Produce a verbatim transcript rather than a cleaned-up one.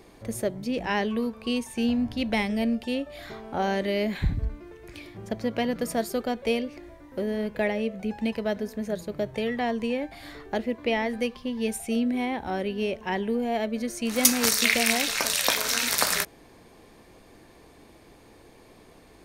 तो सब्जी आलू की, सीम की, बैंगन की। और सबसे पहले तो सरसों का तेल, कढ़ाई धीपने के बाद उसमें सरसों का तेल डाल दिया। और फिर प्याज देखिए, ये सीम है और ये आलू है, अभी जो सीजन है इसी का है।